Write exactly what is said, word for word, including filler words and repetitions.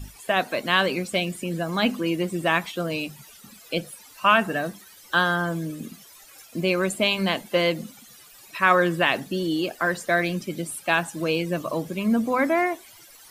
set, but now that you're saying seems unlikely, this is actually, it's positive. Um, they were saying that the powers that be are starting to discuss ways of opening the border.